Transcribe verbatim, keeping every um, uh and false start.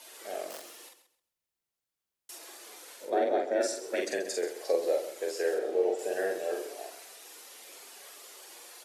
um, like, like this, they tend to close up because they're a little thinner and they're